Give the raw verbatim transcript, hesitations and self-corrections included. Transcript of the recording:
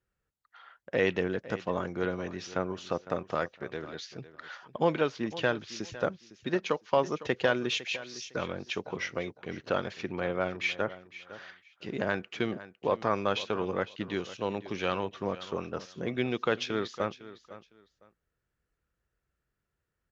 E-Devlet'te falan göremediysen ruhsattan takip edebilirsin. Ama biraz ilkel bir sistem. Bir de çok fazla tekelleşmiş bir sistem. Yani çok hoşuma gitmiyor. Bir tane firmaya vermişler. Ki yani tüm vatandaşlar olarak gidiyorsun, onun kucağına oturmak zorundasın. E günlük kaçırırsan